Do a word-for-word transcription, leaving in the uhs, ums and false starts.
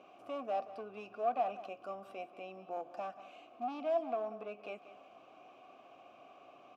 Hace dar tu vigor al que con fe te invoca. Mira al hombre que